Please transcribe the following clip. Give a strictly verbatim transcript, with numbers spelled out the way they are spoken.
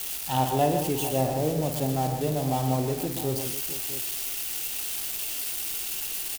اغلب کشورهای متمدن و ممالک توسعه